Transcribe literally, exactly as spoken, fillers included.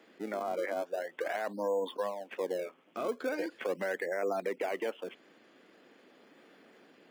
You know how they have like the Admirals room for the okay for American Airlines. They, I guess, it's